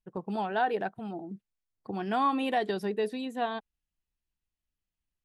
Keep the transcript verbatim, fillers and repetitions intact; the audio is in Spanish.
tocó como hablar y era como, como, no, mira, yo soy de Suiza,